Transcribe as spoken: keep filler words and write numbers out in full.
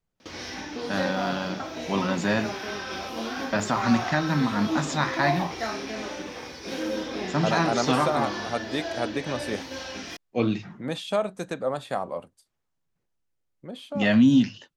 آه والغزال. بس لو هنتكلم عن اسرع حاجه، بس انا مش عارف انا انا بص، الصراحه. انا هديك هديك نصيحة. قول لي. مش شرط تبقى ماشية على الارض، مش شرط. جميل.